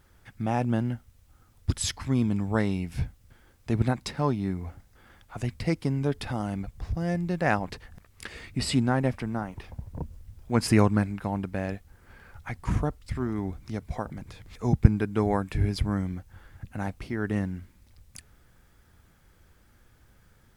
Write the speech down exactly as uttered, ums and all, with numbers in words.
Madmen would scream and rave. They would not tell you how they'd taken their time, planned it out. You see, night after night, once the old man had gone to bed, I crept through the apartment, opened a door to his room, and I peered in.